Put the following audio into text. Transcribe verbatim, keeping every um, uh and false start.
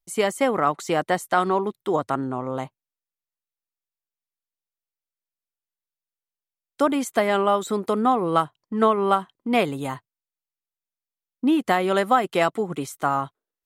minkälaisia seurauksia tästä on ollut tuotannolle. Todistajan lausunto nolla nolla neljä. Niitä ei ole vaikea puhdistaa.